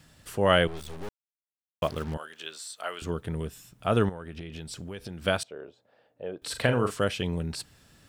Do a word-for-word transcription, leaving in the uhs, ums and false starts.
before I was with Butler Mortgages, I was working with other mortgage agents with investors. And it's kind of refreshing when